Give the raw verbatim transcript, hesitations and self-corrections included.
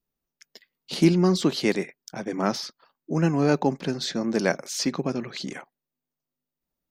Hillman sugiere, además, una nueva comprensión de la psicopatología.